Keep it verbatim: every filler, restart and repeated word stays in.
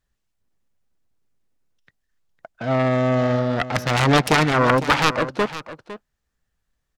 آه، افهمك يعني او اوضح لك اكتر.